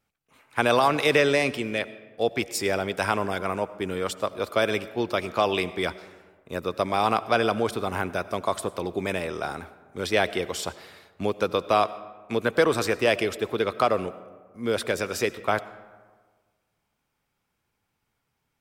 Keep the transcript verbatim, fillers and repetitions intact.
Hänellä on edelleenkin ne opit siellä, mitä hän on aikanaan oppinut, josta, jotka on edelleenkin kultaakin kalliimpia. Ja tota, mä aina välillä muistutan häntä, että on kaksituhattaluku meneillään, myös jääkiekossa. Mutta, tota, mutta ne perusasiat jääkiekosta ei ole kuitenkaan kadonnut myöskään sieltä seitsemänkymmentäkahdeksan